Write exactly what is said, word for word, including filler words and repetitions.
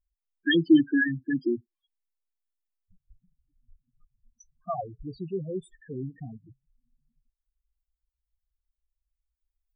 Thank you, Kareem. Thank you. Hi, this is your host, Kareem Kanji.